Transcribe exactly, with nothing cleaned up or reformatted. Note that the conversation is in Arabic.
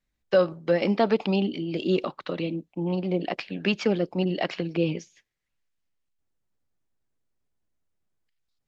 طب انت بتميل لايه اكتر؟ يعني تميل للاكل البيتي ولا تميل للاكل الجاهز؟